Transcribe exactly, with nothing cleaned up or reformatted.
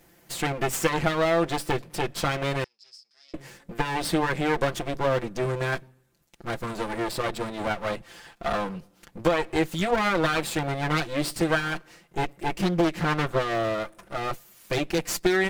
stream to say hello, just to, to chime in and just those who are here. A bunch of people are already doing that. My phone's over here, so I join you that way. Um, but if you are live streaming and you're not used to that, it, it can be kind of a, a fake experience.